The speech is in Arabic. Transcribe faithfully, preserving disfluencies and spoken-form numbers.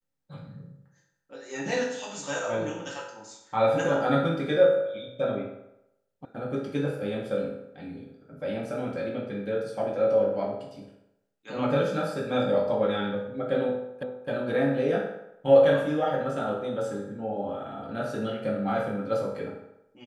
يعني دايره صحابي صغيره قوي من حلو. يوم ما دخلت مصر. على فكره انما انا كنت كده في ايام ثانوي. انا كنت كده في ايام ثانوي يعني. في ايام ثانوي تقريبا كان دايره اصحابي ثلاثه واربعه بالكتير. يا وما راجل. كانوش نفس دماغي يعتبر يعني، بس هم كانوا كانوا جيران ليا. هو كان اه. في واحد مثلا او اتنين بس اللي كانوا آه، نفس دماغي، كانوا معايا في المدرسه وكده.